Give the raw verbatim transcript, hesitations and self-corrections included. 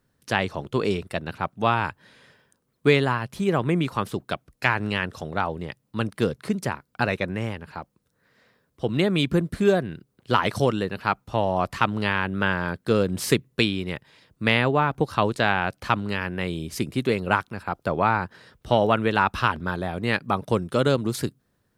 ใจของตัวเองกันนะครับว่าเวลาที่เราไม่มีความสุขกับการงานของเราเนี่ยมันเกิดขึ้นจากอะไรกันแน่นะครับผมเนี่ยมีเพื่อนๆหลายคนเลยนะครับพอทำงานมาเกินสิบปีเนี่ยแม้ว่าพวกเขาจะทำงานในสิ่งที่ตัวเองรักนะครับแต่ว่าพอวันเวลาผ่านมาแล้วเนี่ยบางคนก็เริ่มรู้สึก